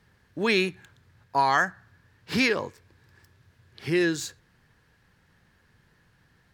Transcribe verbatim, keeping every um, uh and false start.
we are healed. His